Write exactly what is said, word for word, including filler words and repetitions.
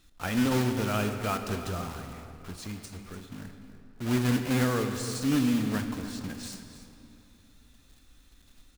I know that I've got to die, proceeds the prisoner, with an air of seeming recklessness.